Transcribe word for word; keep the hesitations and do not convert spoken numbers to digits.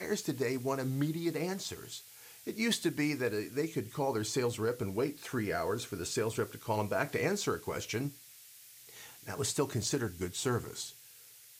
Buyers today want immediate answers. It used to be that they could call their sales rep and wait three hours for the sales rep to call them back to answer a question. That was still considered good service.